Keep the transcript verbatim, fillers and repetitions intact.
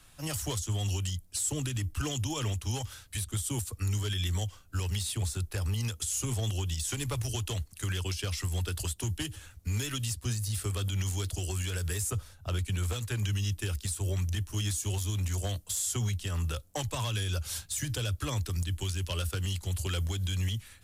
Dernière fois ce vendredi, sonder les plans d'eau alentour, puisque sauf nouvel élément, leur mission se termine ce vendredi. Ce n'est pas pour autant que les recherches vont être stoppées, mais le dispositif va de nouveau être revu à la baisse, avec une vingtaine de militaires qui seront déployés sur zone durant ce week-end. En parallèle, suite à la plainte déposée par la famille contre la boîte de nuit,